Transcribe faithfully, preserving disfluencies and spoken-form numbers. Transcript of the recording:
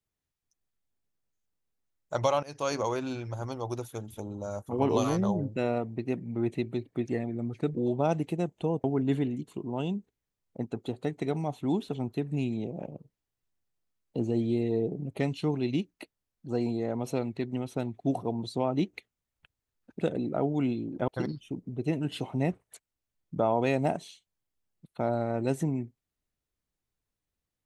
عباره عن ايه طيب، او ايه المهام الموجوده في ال في ال في هو الاونلاين الاونلاين او؟ انت بت... بت... بت... بت... يعني لما تبقى وبعد كده بتقعد اول ليفل ليك في الاونلاين، انت بتحتاج تجمع فلوس عشان تبني زي مكان شغل ليك، زي مثلا تبني مثلا كوخ او مزرعه ليك. لا، الاول الأول جميل. بتنقل ش- بتنقل شحنات بعربيه نقل، فلازم